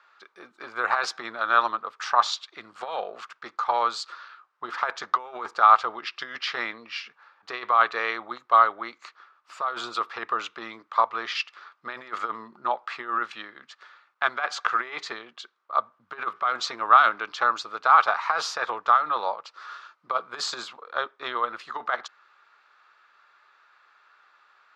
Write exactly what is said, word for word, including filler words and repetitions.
there has been an element of trust involved because we've had to go with data which do change day by day, week by week, thousands of papers being published, many of them not peer-reviewed. And that's created a bit of bouncing around in terms of the data. It has settled down a lot, but this is, you know, and if you go back to